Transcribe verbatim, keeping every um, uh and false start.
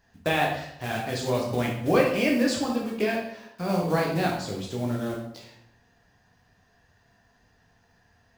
That uh, as well as blank wood, and this one that we've got uh, right now. So we still want to know